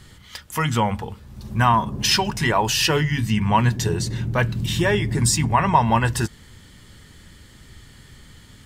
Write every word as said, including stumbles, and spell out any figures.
For example, now shortly I'll show you the monitors, but here you can see one of my monitors